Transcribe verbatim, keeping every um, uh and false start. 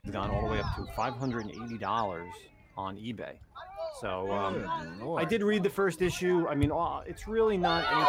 It's gone all the way up to five hundred eighty dollars on eBay. So um, I did read the first issue. I mean, it's really not anything